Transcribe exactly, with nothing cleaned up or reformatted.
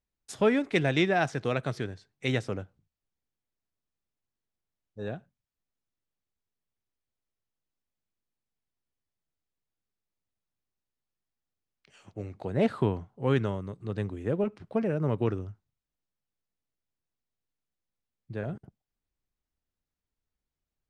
Soyeon, que la Lila hace todas las canciones, ella sola. ¿Ya? ¿Un conejo? Hoy no, no, no tengo idea. ¿Cuál, cuál era? No me acuerdo. ¿Ya?